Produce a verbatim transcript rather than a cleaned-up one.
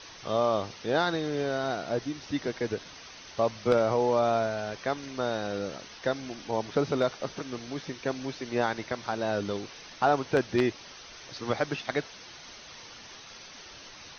اه يعني قديم سيكا كده. طب هو كم كم هو مسلسل اكتر من موسم؟ كم موسم يعني؟ كم حلقة؟ لو حلقة مدتها قد ايه؟ بس ما بحبش حاجات.